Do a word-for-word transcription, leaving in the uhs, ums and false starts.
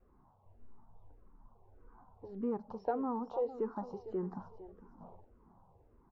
сбер ты самый лучший из всех ассистентов